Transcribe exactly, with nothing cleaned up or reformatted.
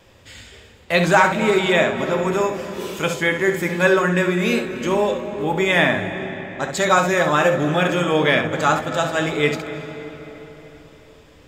exactly exactly यही है, मतलब वो जो फ्रस्ट्रेटेड सिंगल लौंडे भी नहीं, जो वो भी हैं अच्छे खासे हमारे बूमर जो लोग हैं पचास पचास वाली एज